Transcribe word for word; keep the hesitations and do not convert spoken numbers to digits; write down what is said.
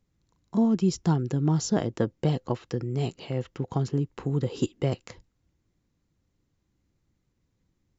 all this time the muscles at the back of the neck have to constantly pull the head back